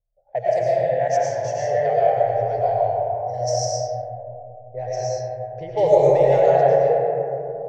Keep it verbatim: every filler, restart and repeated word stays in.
Yes. Yes. Yes. People may not